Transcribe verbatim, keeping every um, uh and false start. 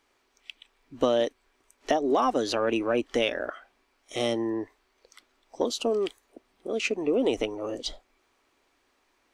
But that lava's already right there, and glowstone really shouldn't do anything to it.